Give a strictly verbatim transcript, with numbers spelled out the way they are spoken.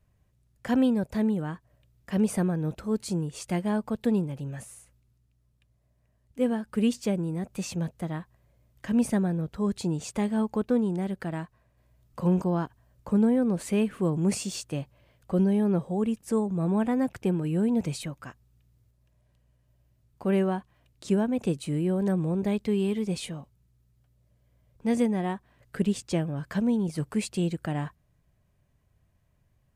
神の民は神様の統治に従うことになります。ではクリスチャンになってしまったら、神様の統治に従うことになるから、今後はこの世の政府を無視して、この世の法律を守らなくてもよいのでしょうか。これは極めて重要な問題と言えるでしょう。なぜならクリスチャンは神に属しているから。